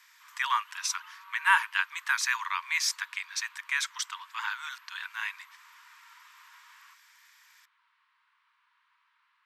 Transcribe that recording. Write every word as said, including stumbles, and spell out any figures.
tilanteessa me nähdään, että mitä seuraa mistäkin ja sitten keskustelut vähän yltyy ja näin, niin